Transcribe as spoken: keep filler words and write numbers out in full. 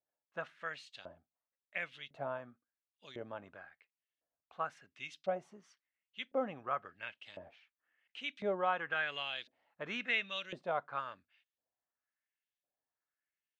the first time, every time, or your money back. Plus, at these prices, you're burning rubber, not cash. Keep your ride or die alive at ebay motors dot com.